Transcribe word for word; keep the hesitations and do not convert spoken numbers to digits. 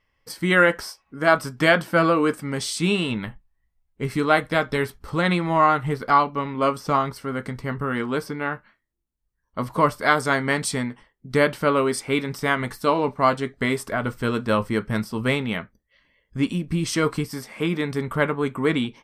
Spherix, that's Deadfellow with Machine. If you like that, there's plenty more on his album Love Songs for the Contemporary Listener. Of course, as I mentioned, Deadfellow is Hayden Sammick's solo project based out of Philadelphia, Pennsylvania. The E P showcases Hayden's incredibly gritty